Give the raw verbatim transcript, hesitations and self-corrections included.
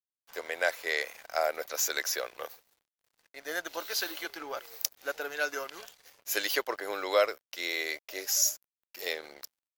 este homenaje a nuestra selección, ¿no? Intendente, ¿por qué se eligió este lugar, la terminal de ómnibus? Se eligió porque es un lugar que, que es eh,